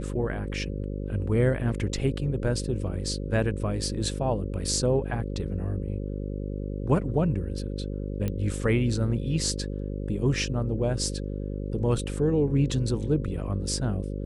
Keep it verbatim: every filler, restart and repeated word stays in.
for action, and where, after taking the best advice, that advice is followed by so active an army. What wonder is it that Euphrates on the east, the ocean on the west, the most fertile regions of Libya on the south,